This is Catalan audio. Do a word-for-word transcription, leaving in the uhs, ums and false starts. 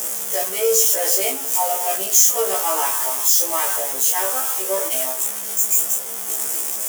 També és present a la península de Malacca, Sumatra, Java i Borneo.